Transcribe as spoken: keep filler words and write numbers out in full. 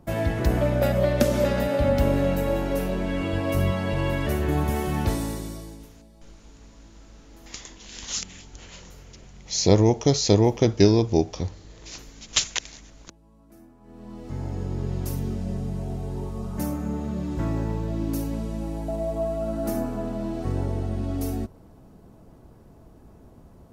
Сорока, сорока белобока.